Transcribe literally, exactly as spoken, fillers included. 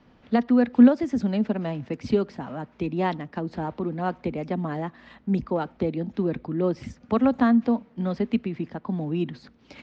La tuberculosis es una enfermedad infecciosa bacteriana causada por una bacteria llamada Mycobacterium tuberculosis, por lo tanto no se tipifica como virus.